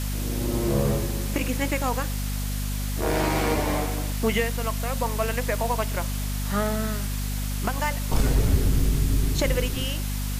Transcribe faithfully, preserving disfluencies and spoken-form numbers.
फिर किसने फेंका होगा? मुझे ऐसा लगता है बंगाल ने फेंका होगा कचरा। हाँ बंगाल। शर्वरी जी